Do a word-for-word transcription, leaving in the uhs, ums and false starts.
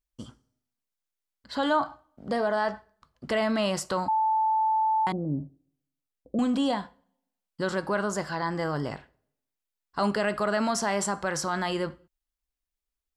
Sí. Solo, de verdad, créeme esto. Un día, los recuerdos dejarán de doler. Aunque recordemos a esa persona y de